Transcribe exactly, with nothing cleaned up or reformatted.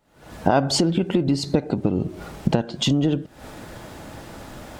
Absolutely despicable, that ginger...